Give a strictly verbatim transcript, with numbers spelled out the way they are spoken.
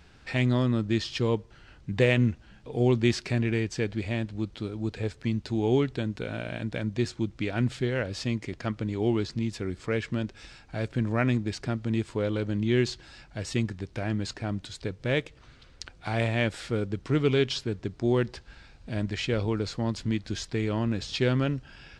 hang on on this job, then all these candidates that we had would uh, would have been too old, and uh, and and this would be unfair. I think a company always needs a refreshment. I've been running this company for eleven years. I think the time has come to step back. I have uh, the privilege that the board and the shareholders wants me to stay on as chairman.